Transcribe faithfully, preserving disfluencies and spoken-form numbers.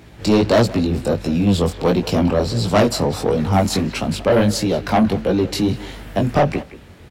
D A does believe that the use of body cameras is vital for enhancing transparency, accountability, and public